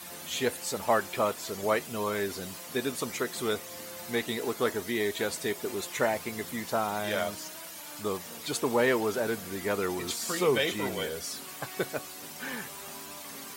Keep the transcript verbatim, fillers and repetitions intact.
shifts and hard cuts and white noise, and they did some tricks with making it look like a V H S tape that was tracking a few times. Yeah. The just the way it was edited together was so genius.